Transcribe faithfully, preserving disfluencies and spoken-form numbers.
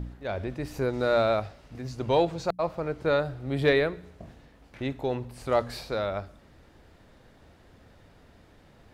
Ja, dit is, een, uh, dit is de bovenzaal van het uh, museum. Hier komt straks uh,